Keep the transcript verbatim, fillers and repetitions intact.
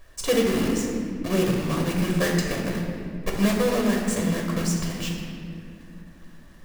stood at ease, waiting while we conferred together, but never relaxing their close attention.